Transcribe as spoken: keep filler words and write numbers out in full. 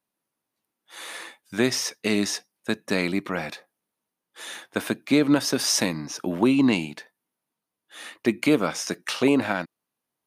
This is the daily bread, the forgiveness of sins we need to give us the clean hand